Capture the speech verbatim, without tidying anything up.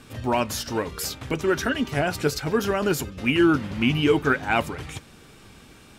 broad strokes, but the returning cast just hovers around this weird, mediocre average.